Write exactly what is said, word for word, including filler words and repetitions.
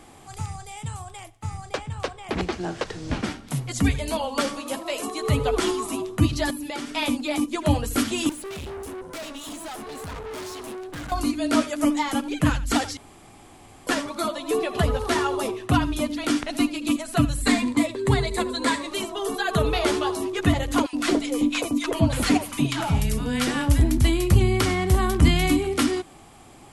Make love to me. It's written all over your face. You think I'm easy. We just met and yet you wanna ski. Baby, ease up and stop pushing me. I don't even know you're from Adam. You're not touching. Type of girl that you can play the foul way. Buy me a drink and think you're getting some the same day. When it comes to knocking these boots, I demand much. You better come with it if you wanna sex me up. Hey, boy,